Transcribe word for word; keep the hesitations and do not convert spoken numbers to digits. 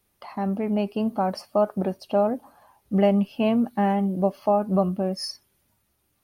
Hamble making parts for Bristol, Blenheim and Beaufort bombers.